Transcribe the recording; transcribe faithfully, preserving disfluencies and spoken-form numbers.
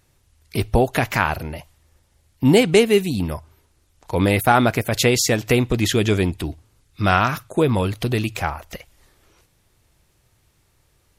e poca carne, né beve vino, come è fama che facesse al tempo di sua gioventù, ma acque molto delicate.